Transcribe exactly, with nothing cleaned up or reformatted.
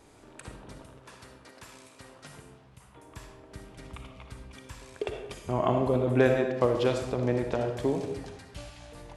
Now I'm gonna blend it for just a minute or two.